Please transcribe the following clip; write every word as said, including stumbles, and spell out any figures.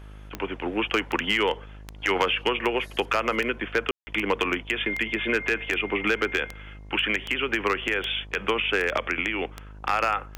του Πρωθυπουργού στο Υπουργείο. Και ο βασικός λόγος που το κάναμε είναι ότι φέτος οι κλιματολογικές συνθήκες είναι τέτοιες, όπως βλέπετε, που συνεχίζονται οι βροχές εντός ε, Απριλίου. Άρα